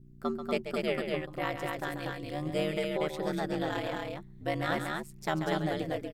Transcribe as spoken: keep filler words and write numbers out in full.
തെക്ക് കിഴക്കും രാജസ്ഥാനിൽ ഗംഗയുടെ പോഷക നദികളായ ബനാസ്, ചമ്പൽ നദി,